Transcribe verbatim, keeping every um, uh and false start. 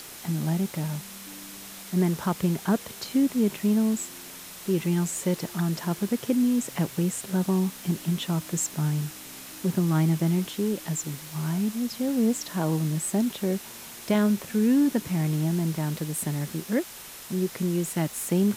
and let it go. And then popping up to the adrenals. The adrenals sit on top of the kidneys at waist level and inch off the spine with a line of energy as wide as your wrist, hollow in the center, down through the perineum and down to the center of the earth. And you can use that same